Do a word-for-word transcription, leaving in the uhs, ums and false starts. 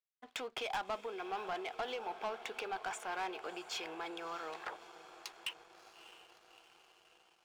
Tuke Ababu Namamba ne olimo paw tuke ma Kasarani odiechieng' manyoro.